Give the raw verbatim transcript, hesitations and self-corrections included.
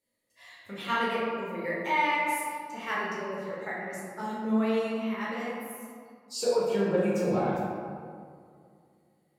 From how to get over your ex, to how to deal with your partner's annoying habits. So, if you're ready to laugh,